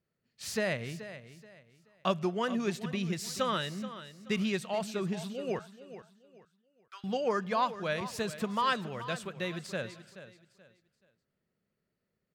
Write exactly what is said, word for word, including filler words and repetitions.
say of the one who is to be his son that he is also his Lord. The Lord, Yahweh, says to my Lord. That's what David says.